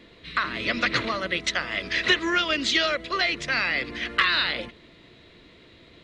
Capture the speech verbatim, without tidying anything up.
I am the quality time that ruins your playtime. I